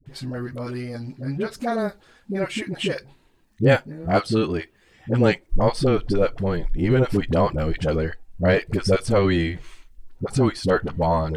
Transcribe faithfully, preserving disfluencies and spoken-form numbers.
from everybody, and, and just kind of, you know, shooting the shit. Yeah, you know? Absolutely. And like, also to that point, even if we don't know each other, right? Because that's how we, that's how we start to bond